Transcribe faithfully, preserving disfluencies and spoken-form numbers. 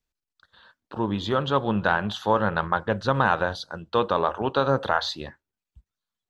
Provisions abundants foren emmagatzemades en tota la ruta de Tràcia.